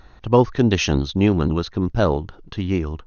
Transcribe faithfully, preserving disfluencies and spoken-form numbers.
To both conditions Newman was compelled to yield.